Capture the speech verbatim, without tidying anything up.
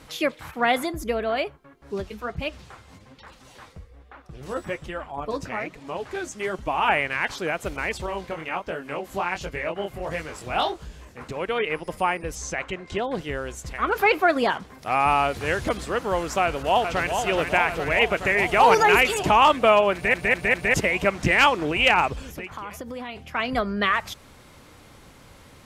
your presence, Dodoy. Looking for a pick. Looking for a pick here on the tank. Mocha's nearby, and actually that's a nice roam coming out there. No flash available for him as well. And Dodoy able to find his second kill here as tank. I'm afraid for Liam. Uh, there comes River over the side of the wall, trying to steal it back away, but there you go, a nice combo, and then, then, then, then take him down, Liam. So possibly trying to match